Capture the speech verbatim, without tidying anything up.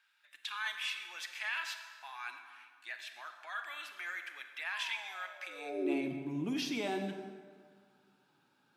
At the time she was cast on, get smart, Barbara was married to a dashing European named Lucien